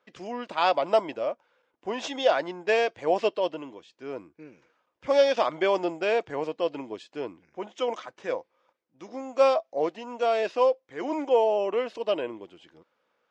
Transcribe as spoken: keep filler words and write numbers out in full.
둘 다 만납니다. 본심이 아닌데 배워서 떠드는 것이든 음. 평양에서 안 배웠는데 배워서 떠드는 것이든 본질적으로 같아요. 누군가 어딘가에서 배운 거를 쏟아내는 거죠 지금.